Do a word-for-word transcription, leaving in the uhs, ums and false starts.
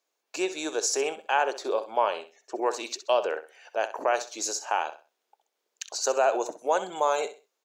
give you the same attitude of mind towards each other that Christ Jesus had, so that with one mind